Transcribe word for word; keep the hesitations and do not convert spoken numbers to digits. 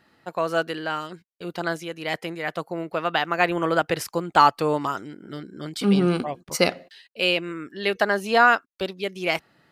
La cosa della eutanasia diretta, indiretta o comunque vabbè, magari uno lo dà per scontato, ma non non ci pensa Mh-mh, troppo. sì. Ehm, l'eutanasia per via diretta